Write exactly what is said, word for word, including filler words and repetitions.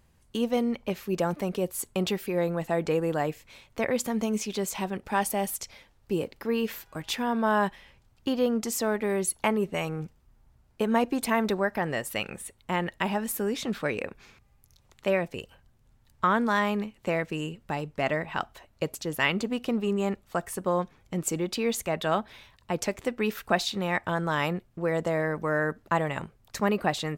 Even if we don't think it's interfering with our daily life, there are some things you just haven't processed, be it grief or trauma, eating disorders, anything. It might be time to work on those things, and I have a solution for you. Therapy. Online therapy by BetterHelp. It's designed to be convenient, flexible, and suited to your schedule. I took the brief questionnaire online where there were, I don't know, twenty questions,